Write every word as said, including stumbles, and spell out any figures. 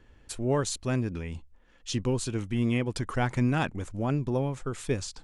swore splendidly. She boasted of being able to crack a nut with one blow of her fist.